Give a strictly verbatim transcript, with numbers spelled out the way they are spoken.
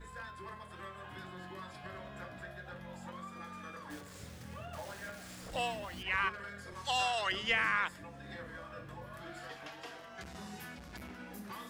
Oh ja! Oh ja!